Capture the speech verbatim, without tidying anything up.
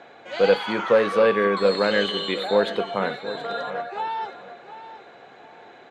but a few plays later the runners would be forced to punt.